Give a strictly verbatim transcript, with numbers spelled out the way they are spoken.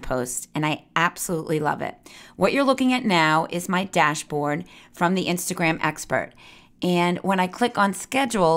post, and I absolutely love it. What you're looking at now is my dashboard from the Instagram Expert. And when I click on schedule,